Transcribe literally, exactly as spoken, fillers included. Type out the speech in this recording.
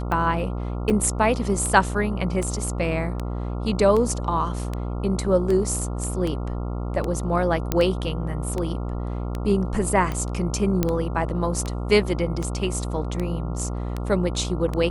passed by, in spite of his suffering and his despair, he dozed off into a loose sleep that was more like waking than sleep, being possessed continually by the most vivid and distasteful dreams, from which he would wake